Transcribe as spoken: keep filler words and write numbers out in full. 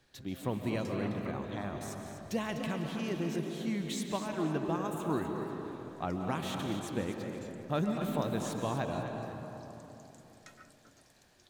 To be from the other end of our house. Dad, come here, there's a huge spider in the bathroom. I rush to inspect, only to find a spider